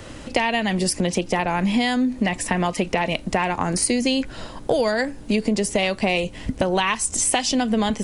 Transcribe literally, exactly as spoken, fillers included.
data and I'm just going to take data on him. Next time I'll take data, data on Susie. Or you can just say, okay, the last session of the month is